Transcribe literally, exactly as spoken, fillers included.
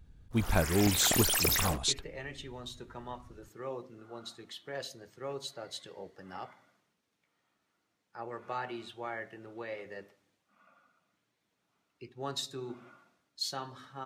We paddled swiftly past. If the energy wants to come up to the throat and wants to express and the throat starts to open up, our body is wired in a way that it wants to somehow